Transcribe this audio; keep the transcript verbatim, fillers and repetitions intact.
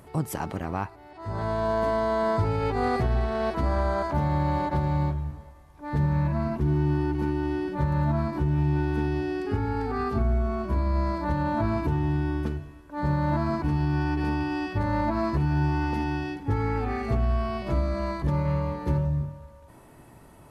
od zaborava.